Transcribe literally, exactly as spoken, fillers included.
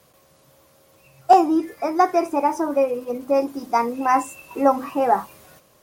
Edith es la tercera sobreviviente del Titanic más longeva.